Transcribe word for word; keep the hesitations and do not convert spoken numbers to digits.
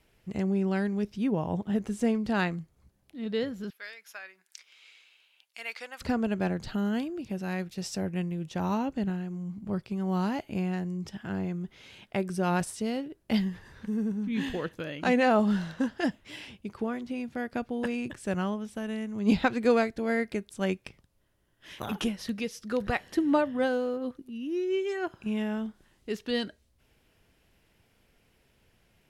and we learn with you all at the same time. It is. It's very exciting. And it couldn't have come at a better time because I've just started a new job and I'm working a lot and I'm exhausted. You poor thing. I know. You quarantine for a couple weeks and all of a sudden when you have to go back to work, it's like, I guess who gets to go back tomorrow? Yeah. Yeah. It's been